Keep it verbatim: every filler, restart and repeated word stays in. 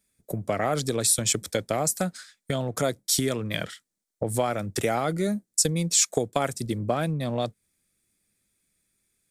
cumpăraj de la ce s-a început asta, eu am lucrat chelner o vară întreagă, ți minte, și cu o parte din bani ne-am luat